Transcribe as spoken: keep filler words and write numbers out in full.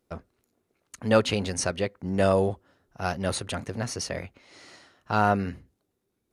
So no change in subject, no, uh, no subjunctive necessary. Um,